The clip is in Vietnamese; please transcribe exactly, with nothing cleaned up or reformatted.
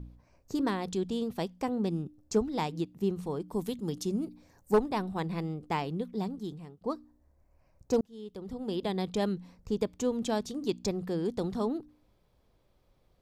Khi mà Triều Tiên phải căng mình chống lại dịch viêm phổi covid mười chín, vốn đang hoành hành tại nước láng giềng Hàn Quốc. Trong khi Tổng thống Mỹ Donald Trump thì tập trung cho chiến dịch tranh cử Tổng thống.